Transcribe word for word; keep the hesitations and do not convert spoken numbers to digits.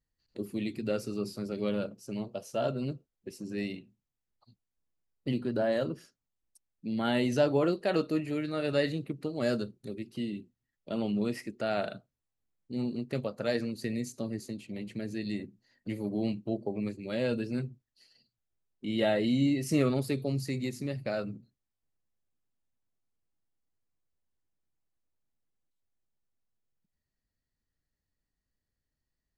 Eu fui liquidar essas ações agora semana passada, né? Precisei liquidar elas. Mas agora, cara, eu tô de olho, na verdade, em criptomoeda. Eu vi que o Elon Musk tá, um, um tempo atrás, não sei nem se tão recentemente, mas ele divulgou um pouco algumas moedas, né? E aí, sim, eu não sei como seguir esse mercado.